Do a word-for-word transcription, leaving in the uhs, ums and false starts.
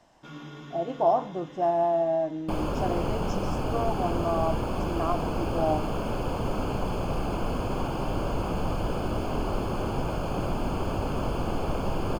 E ricordo che mm, c'era il registro con eh, tutti i nati tipo.